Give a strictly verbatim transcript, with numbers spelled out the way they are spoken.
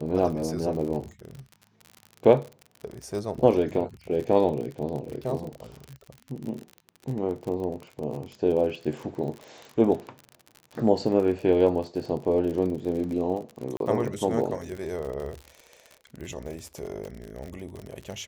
Merde, mais merde, mais bon. Donc, euh, Quoi? T'avais seize ans. Non, j'avais quinze, j'avais quinze ans, j'avais quinze ans, j'avais quinze quinze ans. ans, ouais, d'accord. Ouais, quinze ans, je sais pas, j'étais ouais, j'étais fou quoi. Mais bon, moi ça m'avait fait rire, moi c'était sympa, les gens nous aimaient bien. Et Ah, voilà, moi je me non, souviens bah, quand il y avait euh, le journaliste euh, anglais ou américain, je sais